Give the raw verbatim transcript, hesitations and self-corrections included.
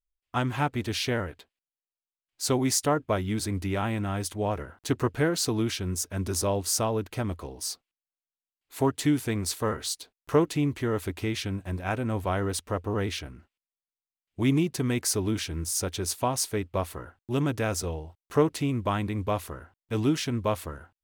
I'm happy to share it. So we start by using deionized water to prepare solutions and dissolve solid chemicals. For two things first, protein purification and adenovirus preparation. We need to make solutions such as phosphate buffer, limidazole, protein binding buffer, elution buffer,